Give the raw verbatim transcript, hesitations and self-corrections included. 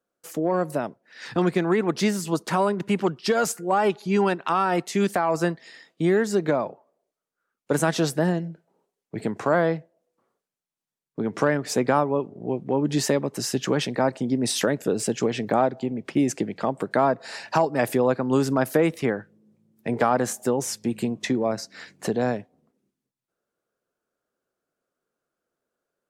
four of them. And we can read what Jesus was telling to people just like you and I two thousand years ago. But it's not just then. We can pray. We can pray and say, God, what, what, what would you say about this situation? God, can you give me strength for this situation? God, give me peace, give me comfort. God, help me. I feel like I'm losing my faith here. And God is still speaking to us today.